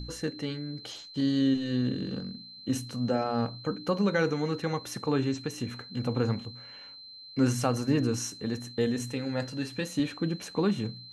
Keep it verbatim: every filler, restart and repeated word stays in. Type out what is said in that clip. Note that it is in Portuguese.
você tem que estudar. Por todo lugar do mundo tem uma psicologia específica. Então, por exemplo, nos Estados Unidos, eles, eles têm um método específico de psicologia.